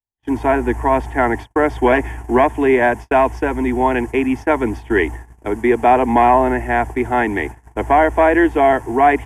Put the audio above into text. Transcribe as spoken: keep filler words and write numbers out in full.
side of the Crosstown Expressway, roughly at South seventy-one and eighty-seventh Street. That would be about a mile and a half behind me. The firefighters are right